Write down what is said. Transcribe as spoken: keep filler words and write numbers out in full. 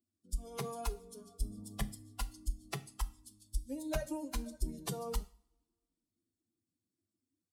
Me like